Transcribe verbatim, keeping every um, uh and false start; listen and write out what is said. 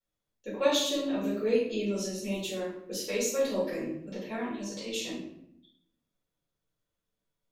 The question of the great evil's nature was faced by Tolkien with apparent hesitation.